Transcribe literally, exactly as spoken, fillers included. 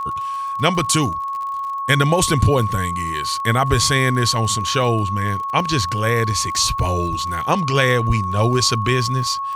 Number two, and the most important thing is, and I've been saying this on some shows, man, I'm just glad it's exposed now. I'm glad we know it's a business